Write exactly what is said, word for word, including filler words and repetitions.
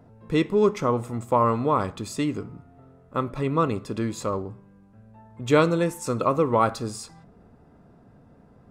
People would travel from far and wide to see them, and pay money to do so. Journalists and other writers